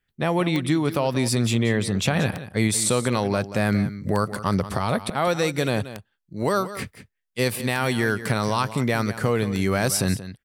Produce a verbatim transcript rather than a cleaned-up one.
Now, what do you do with all these engineers in China? Are you still going to let them work on the product? How are they going to work if now you're kind of locking down the code in the U S and